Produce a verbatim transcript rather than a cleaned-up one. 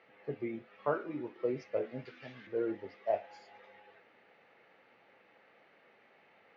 could be partly replaced by independent variables x.